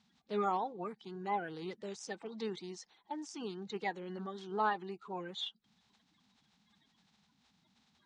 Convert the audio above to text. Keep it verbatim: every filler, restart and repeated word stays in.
They were all working merrily at their several duties, and singing together in the most lively chorus.